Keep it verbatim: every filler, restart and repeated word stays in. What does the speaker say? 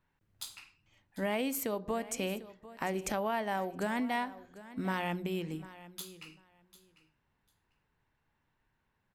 Rais Obote alitawala Uganda mara mbili.